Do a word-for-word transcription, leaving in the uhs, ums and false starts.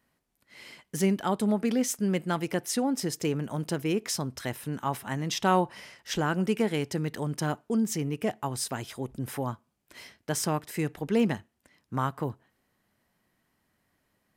Sind Automobilisten mit Navigationssystemen unterwegs und treffen auf einen Stau, schlagen die Geräte mitunter unsinnige Ausweichrouten vor. Das sorgt für Probleme. Marco: